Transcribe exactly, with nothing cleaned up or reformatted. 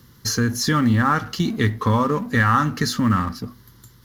sezioni archi e coro e ha anche suonato.